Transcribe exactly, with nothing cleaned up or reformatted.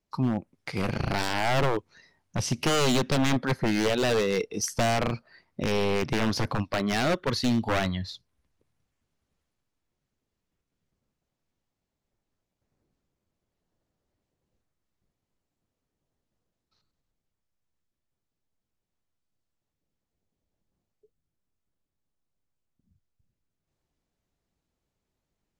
como que raro. Así que yo también preferiría la de estar, eh, digamos, acompañado por cinco años.